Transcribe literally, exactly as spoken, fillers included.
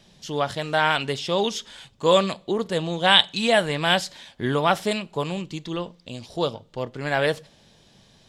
su agenda de shows con Urtemuga y además lo hacen con un título en juego. Por primera vez